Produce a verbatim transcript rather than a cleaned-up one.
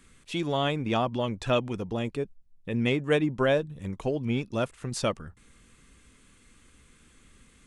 She lined the oblong tub with a blanket and made ready bread and cold meat left from supper.